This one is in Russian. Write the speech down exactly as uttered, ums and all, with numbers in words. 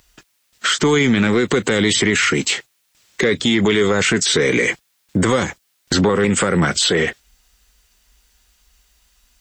Что именно вы пытались решить? Какие были ваши цели? два. Сбор информации.